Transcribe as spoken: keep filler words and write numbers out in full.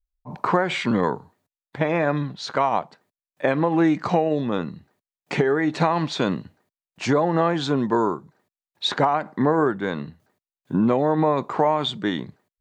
Kreshner, Pam Scott, Emily Coleman, Carrie Thompson, Joan Eisenberg, Scott Murden, Norma Crosby,